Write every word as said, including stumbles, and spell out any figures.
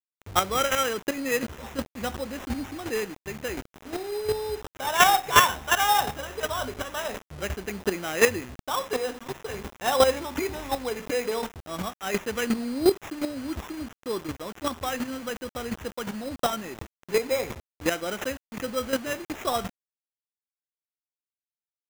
Agora eu treinei ele pra você já poder subir em cima dele. Tenta aí. Hum, pera aí, cara. Pera aí. Você não entendeu, calma aí. Será que você tem que treinar ele? Talvez, não sei. É, ele não tem nenhum, ele perdeu. Uhum. Aí você vai no último, último de todos. A última página vai ter o talento que você pode montar nele. Treinei. E agora você fica duas vezes nele e sobe.